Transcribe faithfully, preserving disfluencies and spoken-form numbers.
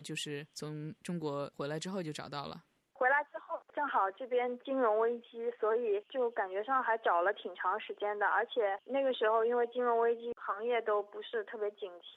就是从中国回来之后就找到了？回来之后正好这边金融危机，所以就感觉上还找了挺长时间的，而且那个时候因为金融危机行业都不是特别景气，